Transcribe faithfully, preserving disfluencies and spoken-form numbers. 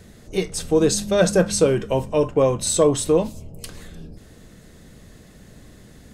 it for this first episode of Oddworld Soulstorm.